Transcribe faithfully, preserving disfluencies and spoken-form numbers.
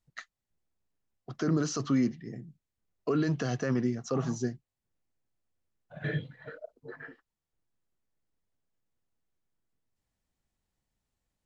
والترم لسه طويل يعني. قول لي انت هتعمل ايه، هتصرف ازاي؟